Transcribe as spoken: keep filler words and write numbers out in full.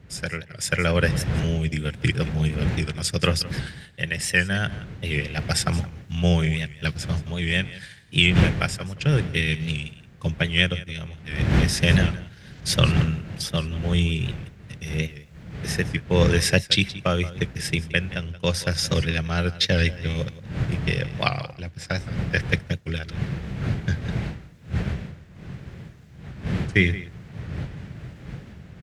Hacer, hacer la obra es muy divertido, muy divertido. Nosotros en escena eh, la pasamos muy bien, la pasamos muy bien. Y me pasa mucho de que mis compañeros, digamos, de, de escena son, son muy eh, ese tipo, de esa chispa, ¿viste? Que se inventan cosas sobre la marcha y que, y que wow, la pasás espectacular. Sí,